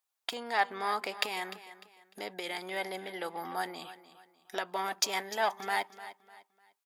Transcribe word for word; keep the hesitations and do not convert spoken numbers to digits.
ki ngat mo keken me bedo anywali me lobo moni labongo tyen lok mac